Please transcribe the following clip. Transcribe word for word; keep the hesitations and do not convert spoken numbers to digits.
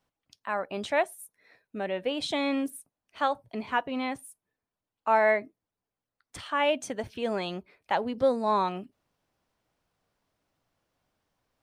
Our interests, motivations, health, and happiness are tied to the feeling that we belong